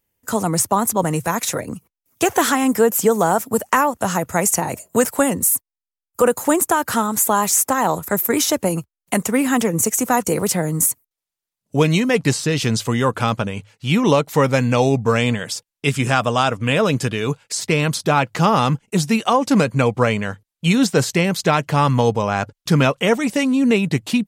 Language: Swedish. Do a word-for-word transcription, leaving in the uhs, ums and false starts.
and responsible manufacturing. Get the high-end goods you'll love without the high price tag with Quince. Go to quince.com slash style for free shipping and three sixty-five day returns. When you make decisions for your company, you look for the no-brainers. If you have a lot of mailing to do, Stamps dot com is the ultimate no-brainer. Use the Stamps dot com mobile app to mail everything you need to keep